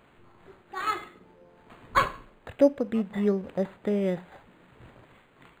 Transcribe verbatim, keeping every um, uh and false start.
кто победил стс?